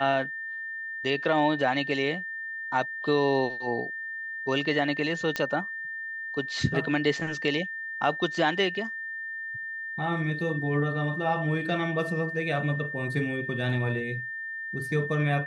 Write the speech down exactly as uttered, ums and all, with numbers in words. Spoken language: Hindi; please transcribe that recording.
यार, देख रहा हूँ जाने के लिए। आपको बोल के जाने के लिए सोचा था, कुछ हाँ रिकमेंडेशंस के लिए। आप कुछ जानते हैं क्या? हाँ, मैं तो बोल रहा था मतलब आप मूवी का नाम बता सकते हैं कि आप मतलब कौन सी मूवी को जाने वाले हैं। उसके ऊपर मैं